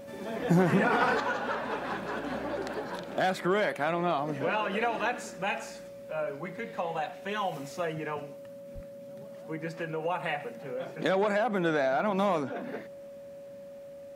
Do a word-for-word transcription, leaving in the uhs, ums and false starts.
Ask Rick. I don't know. Well, you know, that's that's uh, we could call that film and say, you know, we just didn't know what happened to it. Yeah, what happened to that? I don't know.